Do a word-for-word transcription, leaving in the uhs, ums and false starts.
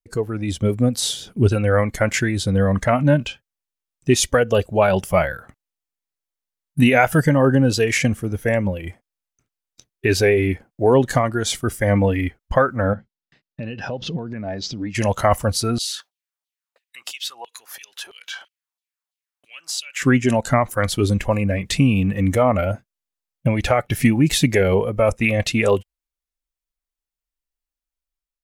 take over these movements within their own countries and their own continent, they spread like wildfire. The African Organization for the Family is a World Congress for Family partner, and it helps organize the regional conferences and keeps a local feel to it. One such regional conference was in twenty nineteen in Ghana, and we talked a few weeks ago about the anti-L G B T